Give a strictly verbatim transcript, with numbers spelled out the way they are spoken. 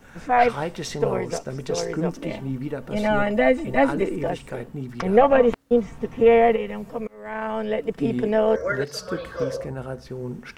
schreite es hinaus, damit das künftig nie wieder passiert, you know, and that's, in that's alle Ewigkeit nie wieder. And nobody seems to care, they don't come around, let the people know. Die letzte Kriegsgeneration